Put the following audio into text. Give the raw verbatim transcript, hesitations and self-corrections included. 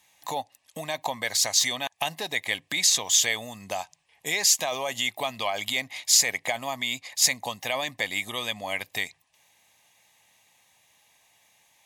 una conversación antes de que el piso se hunda. He estado allí cuando alguien cercano a mí se encontraba en peligro de muerte.